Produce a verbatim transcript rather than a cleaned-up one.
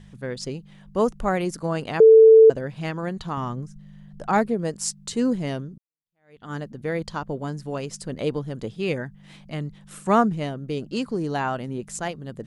controversy, both parties going after each other, hammer and tongs. The arguments to him carried on at the very top of one's voice to enable him to hear, and from him being equally loud in the excitement of the